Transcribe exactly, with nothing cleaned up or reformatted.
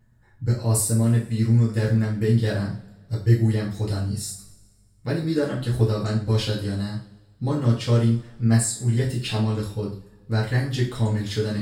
به آسمان بیرون و درونم بنگرم و بگویم خدا نیست. ولی میدانم که خداوند باشد یا نه، ما ناچاریم مسئولیت کمال خود و رنج کامل شدن